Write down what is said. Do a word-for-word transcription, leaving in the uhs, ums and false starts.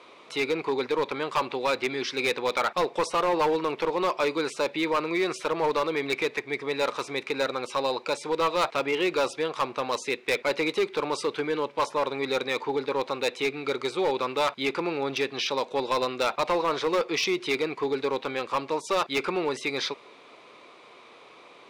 тегін көгілдір отынмен қамтуға демеушілік етіп отыр. Ал Қосарал ауылының тұрғыны Айгүл Сапиеваның үйін Сырым ауданы мемлекеттік мекемелер қызметкерлерінің салалық кәсіподағы табиғи газбен қамтамасыз етпек. Айта кетейік, тұрмысы төмен отбасылардың үйлеріне көгілдір отынды тегін кіргізу ауданда екі мың он жетінші жылы қолға алынды. Аталған жылы үш үй тегін көгілдір отынмен қамтылса, екі мың он сегізінші жылы